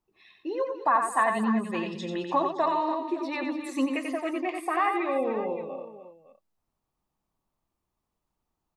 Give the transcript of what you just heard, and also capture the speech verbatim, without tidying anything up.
E um passarinho verde me contou que dia vinte e cinco é seu aniversário.